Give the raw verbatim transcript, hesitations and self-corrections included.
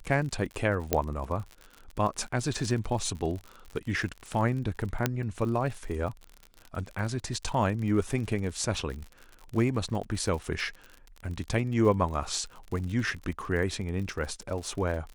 can take care of one another, but as it is impossible that you should find a companion for life here, and as it is time you are thinking of settling, we must not be selfish and detain you among us when you should be creating an interest elsewhere.